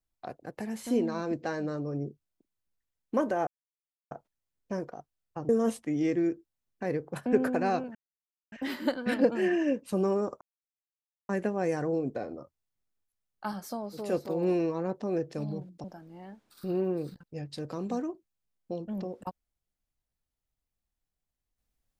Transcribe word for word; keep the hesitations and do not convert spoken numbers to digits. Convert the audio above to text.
あ新しいなみたいなのに、まだなんかありますって言える体力あるから、うんその間はやろうみたいな。あ、そうそうそう。ちょっと、うん、改めて思った。うん、そうだね。うん。いや、ちょっと頑張ろう。本当。うん